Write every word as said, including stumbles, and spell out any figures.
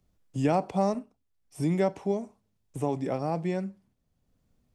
Japan, Singapur, Saudi-Arabien,